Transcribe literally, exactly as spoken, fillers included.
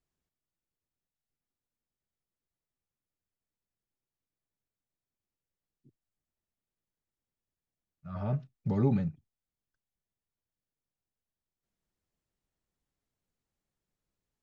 Ajá, volumen.